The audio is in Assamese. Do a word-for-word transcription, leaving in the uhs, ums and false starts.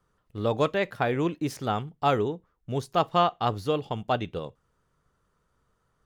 লগতে খাইৰুল ইছলাম আৰু মুস্তাফা আফজল সম্পাদিত